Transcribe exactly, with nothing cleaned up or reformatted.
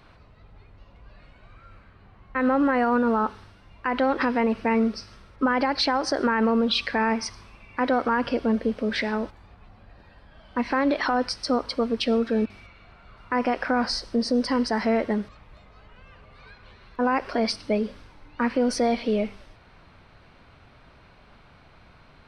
I'm on my own a lot. I don't have any friends. My dad shouts at my mum and she cries. I don't like it when people shout. I find it hard to talk to other children. I get cross and sometimes I hurt them. I like Place to Be. I feel safe here.